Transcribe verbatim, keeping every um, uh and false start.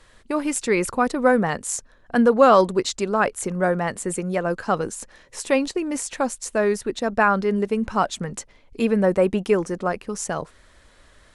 Your history is quite a romance, and the world, which delights in romances in yellow covers, strangely mistrusts those which are bound in living parchment, even though they be gilded like yourself.